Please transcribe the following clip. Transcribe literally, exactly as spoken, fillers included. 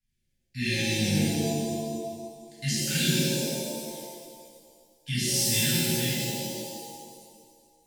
Eh, es algo que se hace